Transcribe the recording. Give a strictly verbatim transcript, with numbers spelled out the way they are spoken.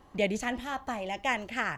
เดี๋ยวดิฉันพาไปแล้วกันค่ะ